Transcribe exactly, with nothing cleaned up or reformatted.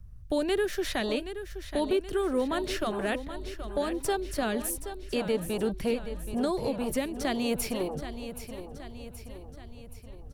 পনেরোশো সালে পবিত্র রোমান সম্রাট পঞ্চম চার্লস এদের বিরুদ্ধে নৌ অভিযান চালিয়েছিলেন।